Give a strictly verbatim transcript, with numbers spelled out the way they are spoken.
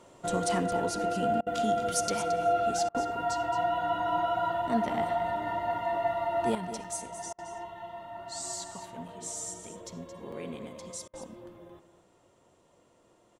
Tall temples of a king keeps dead his court. And there, the antic sits, scoffing his state and grinning at his pomp.